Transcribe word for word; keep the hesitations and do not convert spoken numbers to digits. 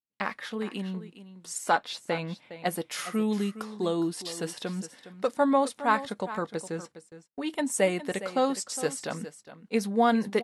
actually in such thing as a truly closed system, but for most practical purposes, we can say that a closed system is one that